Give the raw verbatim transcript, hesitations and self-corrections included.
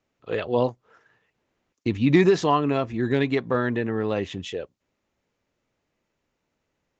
Yeah, well, if you do this long enough, you're going to get burned in a relationship.